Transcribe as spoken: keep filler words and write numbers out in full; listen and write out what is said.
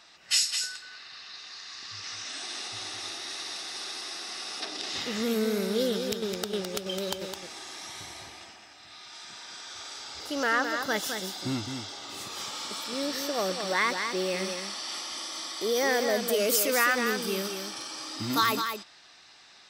Team, I have a question. Mm-hmm. If you saw a black bear and a deer surrounding you, mm-hmm. fight.